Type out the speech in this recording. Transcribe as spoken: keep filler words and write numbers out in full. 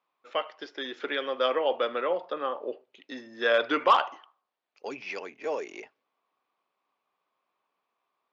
faktiskt i Förenade Arabemiraterna och i Dubai. Oj, oj, oj.